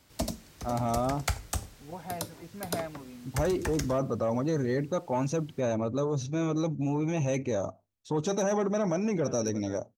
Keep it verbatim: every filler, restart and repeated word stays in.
हाँ वो है, इसमें है मूवी में। भाई एक बात बताओ मुझे, रेड का कॉन्सेप्ट क्या है, मतलब उसमें मतलब मूवी में है क्या? सोचा तो है बट मेरा मन नहीं करता देखने का।